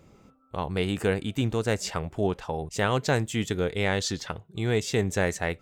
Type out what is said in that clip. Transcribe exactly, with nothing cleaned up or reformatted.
哦，每一个人一定都在抢破头，想要占据这个 A I 市场，因为现在才